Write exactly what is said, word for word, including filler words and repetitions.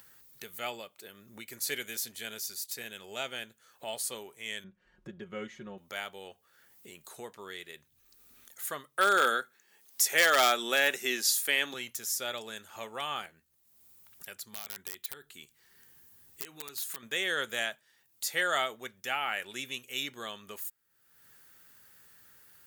developed. And we consider this in Genesis ten and eleven, also in the devotional Babel Incorporated. From Ur, Terah led his family to settle in Haran. That's modern-day Turkey. It was from there that Terah would die, leaving Abram the